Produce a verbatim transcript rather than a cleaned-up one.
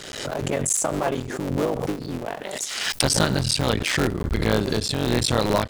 against somebody who will beat you at it. That's not necessarily true, because as soon as they start locking